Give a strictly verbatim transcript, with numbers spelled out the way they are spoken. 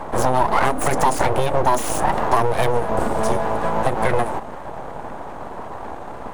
so hat sich das ergeben, dass dann eben die, die